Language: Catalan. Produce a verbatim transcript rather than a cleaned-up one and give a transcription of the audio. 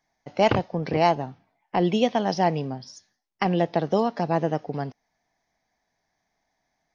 La terra conreada, el dia de les ànimes, en la tardor acabada de començar.